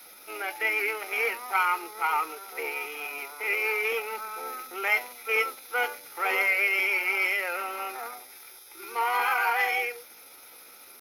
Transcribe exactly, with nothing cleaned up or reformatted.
Dale his tom-tom speeding, let's hit the trail. My